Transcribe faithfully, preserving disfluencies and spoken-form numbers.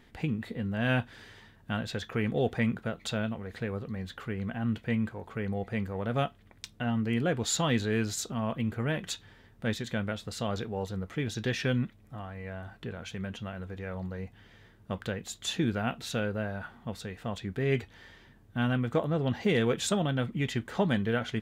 pink in there, and it says cream or pink, but uh, not really clear whether it means cream and pink or cream or pink or whatever. And the label sizes are incorrect. Basically, it's going back to the size it was in the previous edition. I uh, did actually mention that in the video on the updates to that, so they're obviously far too big. And then we've got another one here, which someone in a YouTube comment did actually